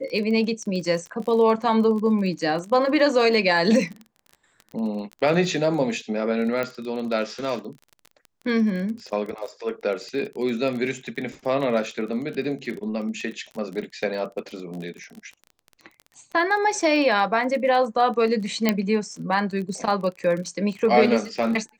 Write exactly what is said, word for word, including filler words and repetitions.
evine gitmeyeceğiz, kapalı ortamda bulunmayacağız. Bana biraz öyle geldi. Hmm. Ben hiç inanmamıştım ya. Ben üniversitede onun dersini aldım. Hı hı. Salgın hastalık dersi. O yüzden virüs tipini falan araştırdım ve dedim ki bundan bir şey çıkmaz. Bir iki seneye atlatırız bunu diye düşünmüştüm. Sen ama şey ya bence biraz daha böyle düşünebiliyorsun. Ben duygusal bakıyorum işte Aynen mikrobiyoloji sen dersi